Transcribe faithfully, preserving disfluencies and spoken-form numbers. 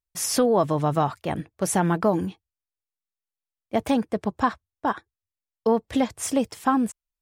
sov och var vaken på samma gång. Jag tänkte på pappa och plötsligt fanns